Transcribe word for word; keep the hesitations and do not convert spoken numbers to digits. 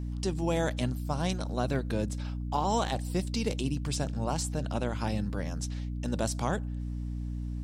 activewear, and fine leather goods, all at fifty to eighty percent less than other high-end brands. And the best part?